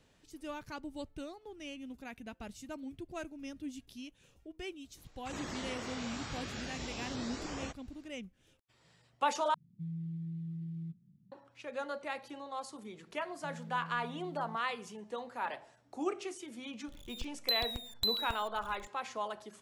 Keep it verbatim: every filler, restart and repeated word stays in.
Eu acabo votando nele no craque da partida, muito com o argumento de que o Benítez pode vir a evoluir, pode vir a agregar muito no meio campo do Grêmio. Pacholá, chegando até aqui no nosso vídeo, quer nos ajudar ainda mais? Então, cara, curte esse vídeo e te inscreve no canal da Rádio Pachola, que